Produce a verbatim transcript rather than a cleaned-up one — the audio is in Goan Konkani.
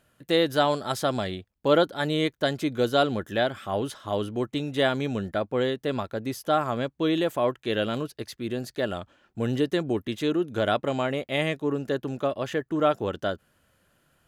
तें जावन आसा माई, परत आनी एक तांची गजाल म्हटल्यार हावज हावज बोटींग जें आमी म्हणटा पळय तें म्हाका दिसता हांवें पयले फावट केरलानूच एक्सपिरियन्स केलां, म्हणजे ते बोटीचेरूच घरा प्रमाणें एहे करून ते तुमकां अशे टुराक व्हरतात.